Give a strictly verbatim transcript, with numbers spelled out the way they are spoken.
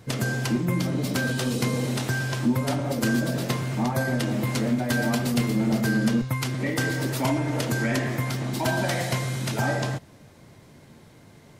Comments of the brand, complex, light.